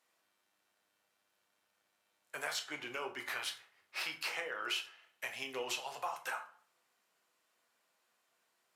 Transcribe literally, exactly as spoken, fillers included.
And that's good to know because he cares and he knows all about them.